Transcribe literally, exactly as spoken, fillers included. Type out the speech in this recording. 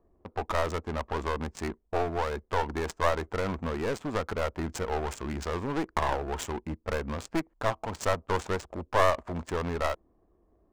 pokazati na pozornici ovo je to gdje stvari trenutno jesu za kreativce, ovo su izazovi, a ovo su i prednosti. Kako sad to sve skupa funkcionira